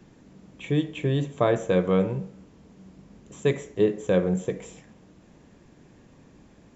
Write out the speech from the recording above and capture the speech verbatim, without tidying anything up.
three three five seven six eight seven six